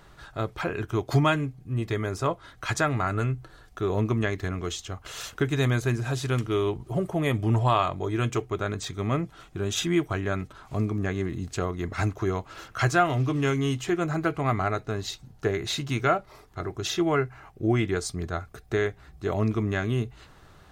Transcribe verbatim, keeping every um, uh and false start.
팔, 그 구만이 되면서 가장 많은 그 언급량이 되는 것이죠. 그렇게 되면서 이제 사실은 그 홍콩의 문화 뭐 이런 쪽보다는 지금은 이런 시위 관련 언급량이 저기 많고요. 가장 언급량이 최근 한 달 동안 많았던 시, 때, 시기가 바로 그 시월 오일이었습니다. 그때 이제 언급량이